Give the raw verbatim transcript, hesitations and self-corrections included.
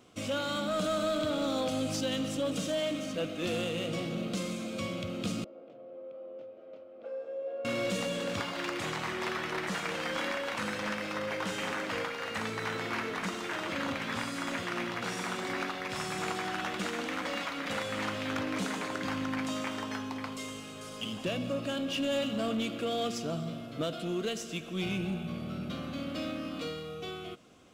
C'ho un senso senza te. Il tempo cancella ogni cosa, ma tu resti qui.